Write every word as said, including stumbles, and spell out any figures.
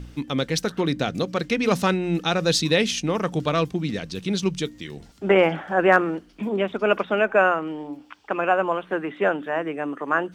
amb aquesta actualitat, no? Per què Vilafant ara decideix, no, recuperar el pubillatge? Quin és l'objectiu? Bé, aviam, jo soc una persona que, que m'agrada molt les tradicions, eh, diguem, romàntiques,